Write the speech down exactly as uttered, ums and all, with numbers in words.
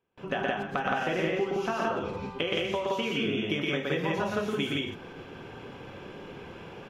Para ser expulsados, es posible que empecemos a sufrir.